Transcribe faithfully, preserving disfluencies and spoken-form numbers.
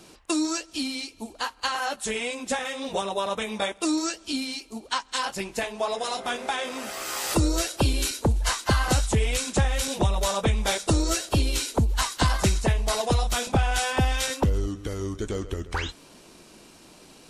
ooh ee ooh ah ah, ting tang, walla walla bang bang. Ooh ee ooh ah ah, ting tang, walla walla bang bang. Ooh ee ooh ah ah, ting tang, walla walla bang bang. Ooh ee ooh ah ah, ting tang, walla walla bang bang. Do do do do do do.